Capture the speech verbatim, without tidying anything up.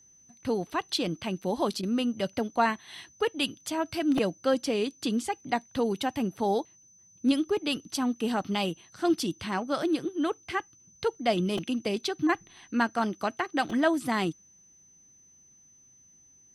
thủ phát triển thành phố Hồ Chí Minh được thông qua, quyết định trao thêm nhiều cơ chế chính sách đặc thù cho thành phố. Những quyết định trong kỳ họp này không chỉ tháo gỡ những nút thắt, thúc đẩy nền kinh tế trước mắt mà còn có tác động lâu dài